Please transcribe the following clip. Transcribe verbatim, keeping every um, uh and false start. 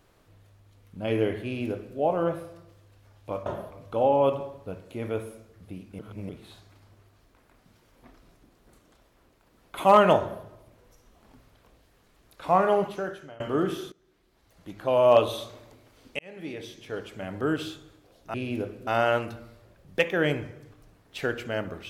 Neither he that watereth, but God that giveth the increase. Carnal. Carnal church members, because envious church members, and bickering church members.